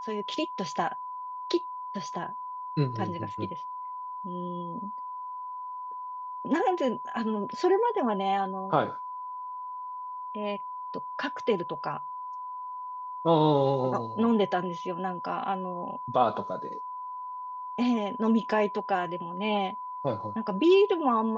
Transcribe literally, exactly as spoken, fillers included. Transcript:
そういうキリッとした、キッとしたうんうん感じが好うんうん。きです。うーん。なんで、あの、それまではね、あの、はい。えーっと、カクテルとかあの飲あ、んでたんですよ。なんか、あの、バーとかで。ええ飲み会とかでもね、はいはい。なんかビールもあんま